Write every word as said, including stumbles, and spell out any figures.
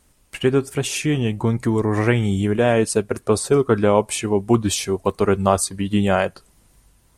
Предотвращение гонки вооружений является предпосылкой для общего будущего, которое нас объединяет.